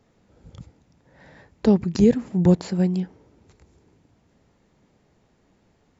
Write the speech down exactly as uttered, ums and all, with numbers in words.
топ гир в ботсване